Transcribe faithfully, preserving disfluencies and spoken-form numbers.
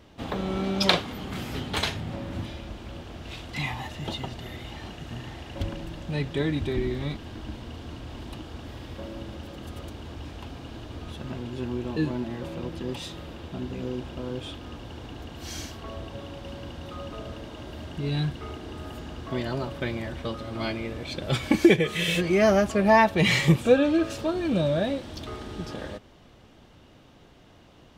Damn, that fish is dirty. Look at that. Like dirty, dirty, right? So that means we don't it, run air filters on daily cars. Yeah. I mean, I'm not putting air filter on mine either, so. Yeah, that's what happens. But it looks fine though, right? It's alright.